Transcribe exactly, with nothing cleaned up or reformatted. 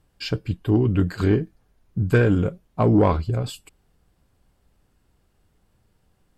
chapiteaux de grès d'El Haouaria Studio.